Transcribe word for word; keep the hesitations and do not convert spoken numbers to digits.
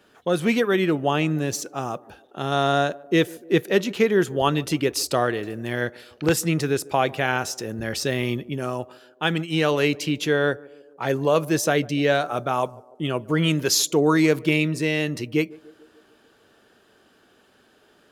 Well, as we get ready to wind this up, uh, if if educators wanted to get started and they're listening to this podcast and they're saying, you know, I'm an E L A teacher, I love this idea about, you know, bringing the story of games in to get